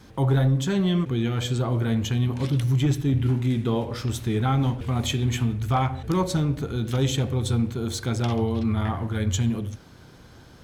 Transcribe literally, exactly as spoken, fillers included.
Ograniczeniem, powiedziała się za ograniczeniem od dwudziestej drugiej do szóstej rano, ponad siedemdziesiąt dwa procent, dwadzieścia procent wskazało na ograniczenie od